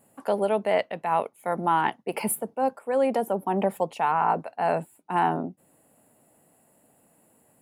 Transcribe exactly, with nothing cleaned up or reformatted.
talk a little bit about Vermont, because the book really does a wonderful job of um,